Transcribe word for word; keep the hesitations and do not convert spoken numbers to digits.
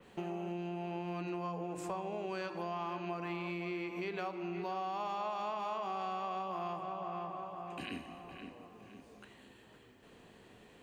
وأفوض أمري إلى الله